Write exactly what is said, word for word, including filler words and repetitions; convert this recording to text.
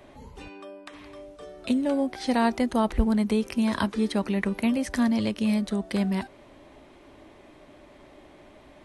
इन लोगों की शरारतें तो आप लोगों ने देख ली हैं। अब ये चॉकलेट और कैंडीज खाने लगे हैं, जो कि मैं